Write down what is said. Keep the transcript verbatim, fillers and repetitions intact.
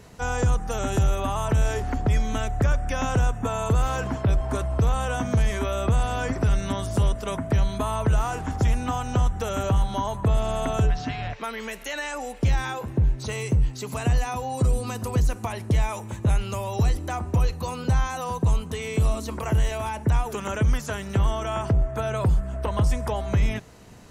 Yo te llevaré, dime qué quieres beber. Es que tú eres mi bebé y de nosotros quién va a hablar si no nos dejamos ver. Mami, me tienes buqueado, sí. Si fuera la Uru me tuviese parqueado, dando vueltas por el condado, contigo siempre arrebatado. Tú no eres mi señora, pero toma cinco mil.